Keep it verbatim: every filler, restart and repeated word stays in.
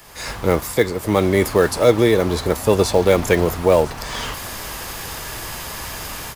I'm going to fix it from underneath where it's ugly, and I'm just going to fill this whole damn thing with weld.